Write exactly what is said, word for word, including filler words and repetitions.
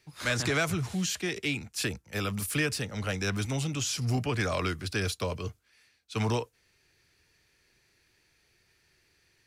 Man skal i hvert fald huske én ting, eller flere ting omkring det. Hvis nogensinde du svupper dit afløb, hvis det er stoppet, så må du